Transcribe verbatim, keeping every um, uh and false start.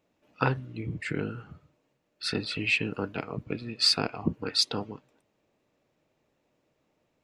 Unusual sensation on the opposite side of my stomach.